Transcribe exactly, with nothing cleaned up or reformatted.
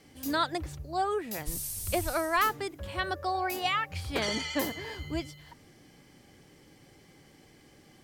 It's not an explosion. It's a rapid chemical reaction, which